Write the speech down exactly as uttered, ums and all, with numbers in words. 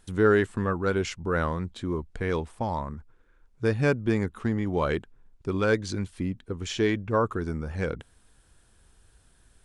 vary from a reddish brown to a pale fawn, the head being a creamy white, the legs and feet of a shade darker than the head.